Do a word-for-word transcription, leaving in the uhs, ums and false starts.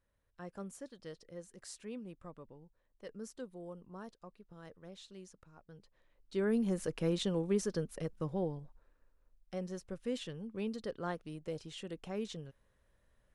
I considered it as extremely probable that Mister Vaughan might occupy Rashleigh's apartment during his occasional residence at the Hall, and his profession rendered it likely that he should occasionally